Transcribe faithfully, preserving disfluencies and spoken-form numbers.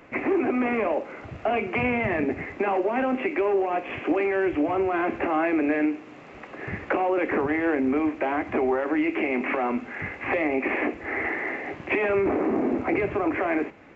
In the mail. Again. Now, why don't you go watch Swingers one last time and then call it a career and move back to wherever you came from? Thanks. Jim, I guess what I'm trying to